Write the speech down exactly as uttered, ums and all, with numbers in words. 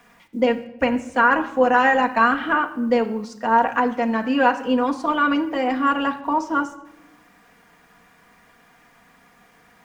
de pensar fuera de la caja, de buscar alternativas y no solamente dejar las cosas